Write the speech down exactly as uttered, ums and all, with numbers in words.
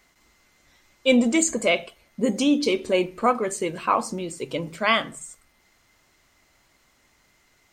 In the discotheque, the D J played progressive house music and trance.